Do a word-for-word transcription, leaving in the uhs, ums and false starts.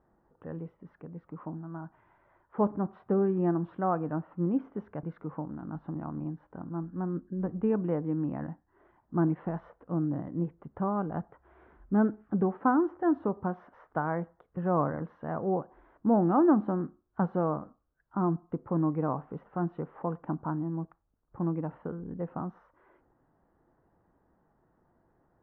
realistiska diskussionerna fått något större genomslag i de feministiska diskussionerna som jag minns det. Men, men det blev ju mer manifest under nittiotalet. Men då fanns det en så pass stark rörelse, och många av dem som, alltså antipornografiskt, fanns ju folkkampanjen mot pornografi, det fanns